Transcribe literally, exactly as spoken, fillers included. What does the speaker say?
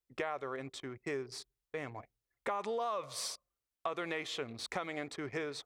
gather into his family. God loves other nations coming into his